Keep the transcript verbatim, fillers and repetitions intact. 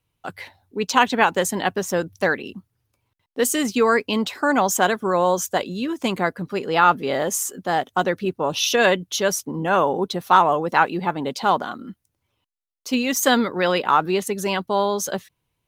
Look, we talked about this in episode thirty. This is your internal set of rules that you think are completely obvious that other people should just know to follow without you having to tell them. To use some really obvious examples, a